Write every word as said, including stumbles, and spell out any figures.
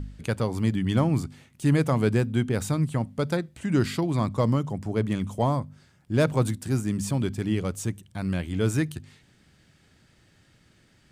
quatorze mai deux mille onze, qui mettent en vedette deux personnes qui ont peut-être plus de choses en commun qu'on pourrait bien le croire. La productrice d'émissions de télé érotique Anne-Marie Lozic